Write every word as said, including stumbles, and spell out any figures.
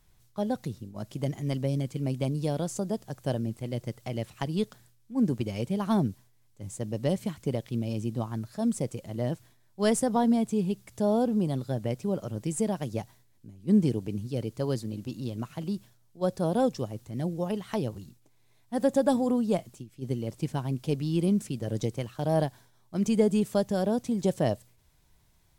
قلقه، مؤكدا أن البيانات الميدانية رصدت أكثر من ثلاثة آلاف حريق منذ بداية العام تسبب في احتراق ما يزيد عن خمسة آلاف وسبعمائة هكتار من الغابات والأراضي الزراعية، ما ينذر بانهيار التوازن البيئي المحلي وتراجع التنوع الحيوي. هذا التدهور يأتي في ظل ارتفاع كبير في درجة الحرارة وامتداد فترات الجفاف